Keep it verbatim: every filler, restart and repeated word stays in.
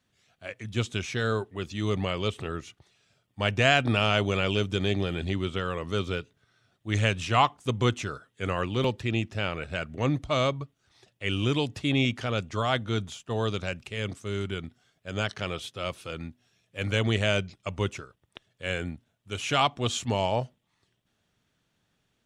Uh, just to share with you and my listeners, my dad and I, when I lived in England and he was there on a visit, we had Jacques the Butcher in our little teeny town. It had one pub, a little teeny kind of dry goods store that had canned food and, and that kind of stuff, and and then we had a butcher. And the shop was small.